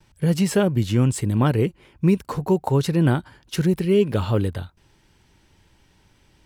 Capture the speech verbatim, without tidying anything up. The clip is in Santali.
ᱨᱟᱡᱤᱥᱟ ᱵᱤᱡᱚᱭᱚᱱ ᱥᱤᱱᱮᱢᱟ ᱨᱮ ᱢᱤᱫ ᱠᱷᱳ ᱠᱷᱳ ᱠᱳᱪ ᱨᱮᱱᱟᱜ ᱪᱩᱨᱤᱛ ᱨᱮᱭ ᱜᱟᱦᱟᱣ ᱞᱮᱫᱟ ᱾